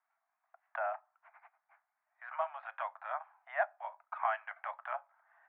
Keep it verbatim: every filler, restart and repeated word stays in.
Duh. His mum was a doctor? Yep. What kind of doctor?